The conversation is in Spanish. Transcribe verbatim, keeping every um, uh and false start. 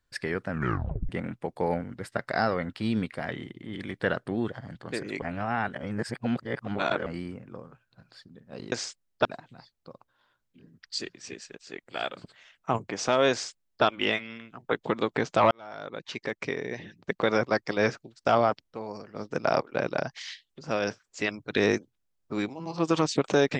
Es que yo también bien un poco destacado en química y, y literatura, entonces, Sí, bueno, vale, a mí sé como que, como que claro. ahí, lo, ahí, Es, la- la- todo. sí, sí, sí, sí, claro. Aunque sabes, también recuerdo que estaba la, la chica que, ¿recuerdas la que les gustaba a todos los del aula? La, tú sabes, siempre tuvimos nosotros la suerte de que